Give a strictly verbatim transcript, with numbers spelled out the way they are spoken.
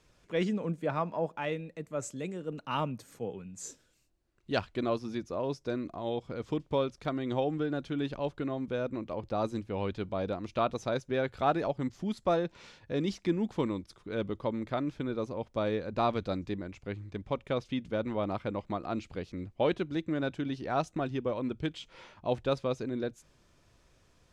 sprechen und wir haben auch einen etwas längeren Abend vor uns. Ja, genau so sieht's aus, denn auch äh, Football's Coming Home will natürlich aufgenommen werden und auch da sind wir heute beide am Start. Das heißt, wer gerade auch im Fußball äh, nicht genug von uns äh, bekommen kann, findet das auch bei David dann dementsprechend. Den Podcast-Feed werden wir nachher nochmal ansprechen. Heute blicken wir natürlich erstmal hier bei On the Pitch auf das, was in den letzten